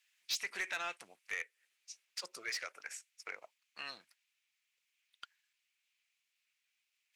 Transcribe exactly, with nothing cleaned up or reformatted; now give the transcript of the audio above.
してくれたなと思って、ちょっと嬉しかったです。それは。うん。